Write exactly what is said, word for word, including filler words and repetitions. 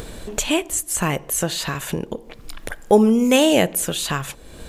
Qualitätszeit zu schaffen, um Nähe zu schaffen.